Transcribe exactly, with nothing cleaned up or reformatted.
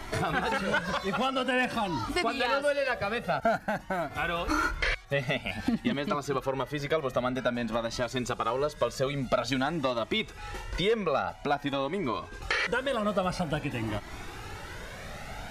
¿Y cuándo te dejan? Cuando no duele la cabeza. Claro. I a més de la seva forma física, el Bustamante també ens va deixar sense paraules pel seu impressionant do de pit. Tiembla, Plácido Domingo. Dame la nota más alta que tenga.